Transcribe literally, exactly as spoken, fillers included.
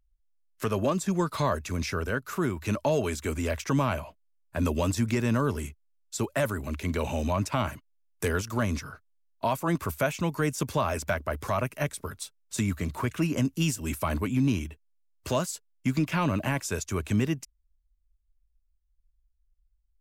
For the ones who work hard to ensure their crew can always go the extra mile, and the ones who get in early so everyone can go home on time, there's Grainger, offering professional-grade supplies backed by product experts so you can quickly and easily find what you need. Plus, you can count on access to a committed